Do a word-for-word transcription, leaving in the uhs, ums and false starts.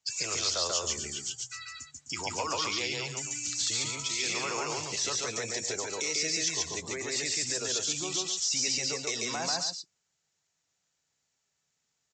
en los Estados Unidos. Y Juan Pablo sigue ahí, ¿no? Sí, sigue el número uno. Es sorprendente, pero ese disco, The Greatest Hits de los Eagles, sigue siendo el más